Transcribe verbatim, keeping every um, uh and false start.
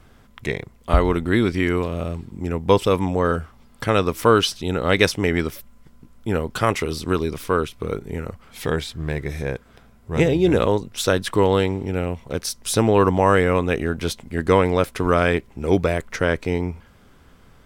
game. I would agree with you. Uh, you know, both of them were kind of the first, you know, I guess maybe the, you know, Contra is really the first, but, you know. First mega hit. Yeah, you know, side-scrolling, you know, it's similar to Mario in that you're just, you're going left to right, no backtracking.